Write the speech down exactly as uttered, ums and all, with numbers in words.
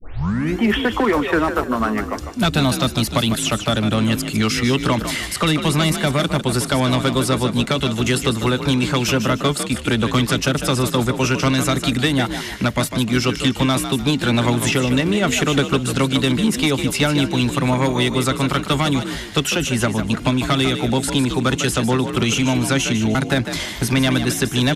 I szykują się na pewno na niego. Na ten ostatni sparring z Szachtarem Donieck już jutro. Z kolei poznańska Warta pozyskała nowego zawodnika. To dwudziestodwuletni Michał Żebrakowski, który do końca czerwca został wypożyczony z Arki Gdynia. Napastnik już od kilkunastu dni trenował z zielonymi, a w środę klub z Drogi Dębińskiej oficjalnie poinformował o jego zakontraktowaniu. To trzeci zawodnik po Michale Jakubowskim i Hubercie Sabolu, który zimą zasilił Wartę. Zmieniamy dyscyplinę.